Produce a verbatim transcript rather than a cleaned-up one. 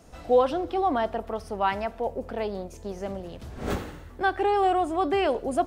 Кожен кілометр просування по українській землі. Накрили, розводил. У